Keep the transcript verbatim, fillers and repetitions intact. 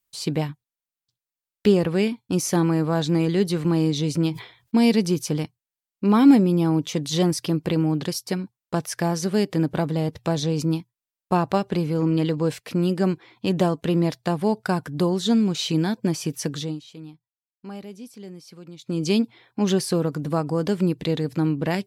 себя. Первые и самые важные люди в моей жизни — мои родители. Мама меня учит женским премудростям, подсказывает и направляет по жизни. Папа привил мне любовь к книгам и дал пример того, как должен мужчина относиться к женщине. Мои родители на сегодняшний день уже сорок два года в непрерывном браке